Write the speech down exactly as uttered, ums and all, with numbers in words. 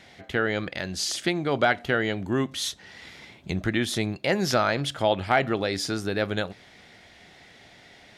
bacterium and sphingobacterium groups in producing enzymes called hydrolases that evidently